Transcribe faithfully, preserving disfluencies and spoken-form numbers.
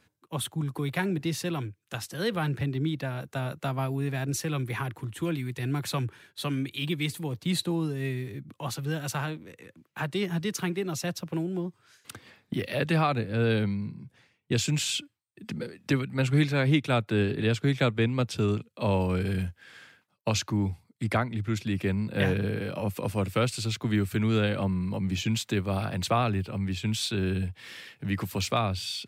at skulle gå i gang med det, selvom der stadig var en pandemi, der, der, der var ude i verden, selvom vi har et kulturliv i Danmark, som, som ikke vidste, hvor de stod, øh, og så videre. Altså, har, har, det, har det trængt ind og sat sig på nogen måde? Ja, det har det. Øh, jeg synes, det, det, man skulle helt, helt klart, eller jeg skulle helt klart vende mig til at, øh, at skulle i gang lige pludselig igen. Ja. Øh, og, og for det første, så skulle vi jo finde ud af, om, om vi synes, det var ansvarligt, om vi synes, øh, at vi kunne forsvare os